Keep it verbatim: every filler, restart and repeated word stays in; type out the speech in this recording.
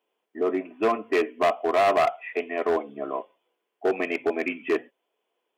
L'orizzonte svaporava cenerognolo, come nei pomeriggi